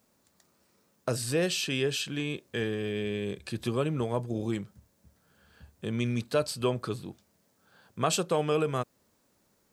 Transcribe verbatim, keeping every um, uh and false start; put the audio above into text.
אז זה שיש לי אה, קריטריונים נורא ברורים, מין מיטת סדום כזו. מה שאתה אומר למעשה,